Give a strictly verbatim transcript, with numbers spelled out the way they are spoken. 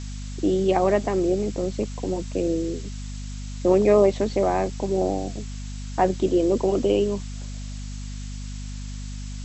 y ahora también, entonces como que, según yo, eso se va como adquiriendo, como te digo.